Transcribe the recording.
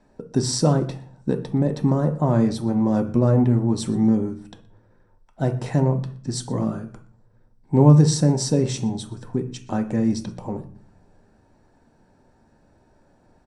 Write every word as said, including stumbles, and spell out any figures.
The sight that met my eyes when my blinder was removed, I cannot describe, nor the sensations with which I gazed upon it.